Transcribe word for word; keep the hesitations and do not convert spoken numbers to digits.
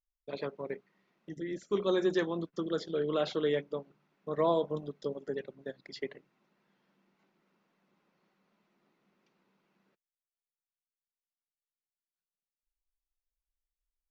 আসার পরে। কিন্তু স্কুল কলেজে যে বন্ধুত্ব গুলো ছিল ওইগুলো আসলে একদম র বন্ধুত্ব বলতে যেটা মনে আর কি সেটাই।